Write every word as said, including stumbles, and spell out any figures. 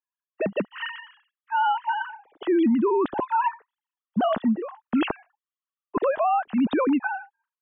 急にどうした？どうしよう。お前は緊張にさ。